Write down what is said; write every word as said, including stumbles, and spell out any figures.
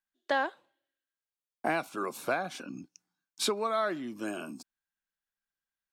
Duh. After a fashion. So what are you then?